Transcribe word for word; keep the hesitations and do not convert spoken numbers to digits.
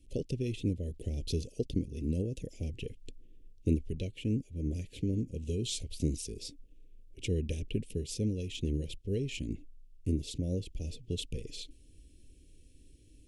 Cultivation of our crops is ultimately no other object than the production of a maximum of those substances which are adapted for assimilation and respiration in the smallest possible space.